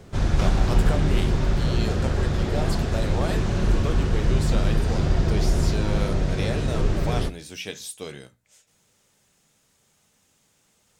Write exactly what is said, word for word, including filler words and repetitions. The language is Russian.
там, от камней. И такой гигантский таймлайн, в итоге появился iPhone. То есть э, реально важно изучать историю.